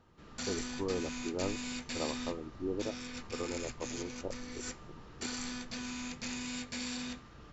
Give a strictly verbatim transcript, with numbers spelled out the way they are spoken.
El escudo de la ciudad, trabajado en piedra, corona la cornisa de la estructura.